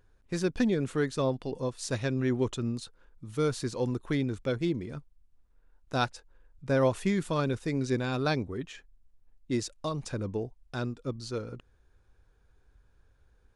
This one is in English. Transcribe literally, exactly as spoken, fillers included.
His opinion, for example, of Sir Henry Wotton's Verses on the Queen of Bohemia, that there are few finer things in our language, is untenable and absurd.